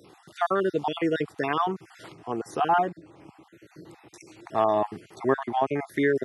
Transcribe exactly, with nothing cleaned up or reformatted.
third of the body length down on the side. Um, where you want to interfere with